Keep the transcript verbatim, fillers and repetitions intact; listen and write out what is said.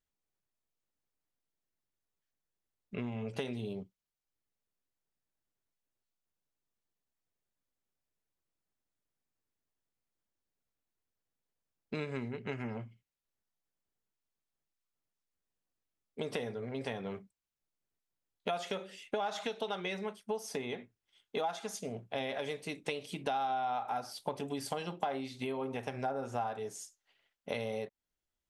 Hum, entendi. Uhum, uhum. Entendo, entendo. Eu acho que eu, eu acho que eu tô na mesma que você. Eu acho que assim, é, a gente tem que dar as contribuições do país deu em determinadas áreas